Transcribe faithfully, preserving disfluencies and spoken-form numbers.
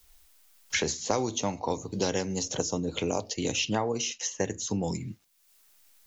Przez cały ciąg owych daremnie straconych lat jaśniałeś w sercu moim.